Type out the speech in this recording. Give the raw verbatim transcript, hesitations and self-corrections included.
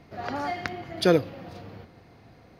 चलो।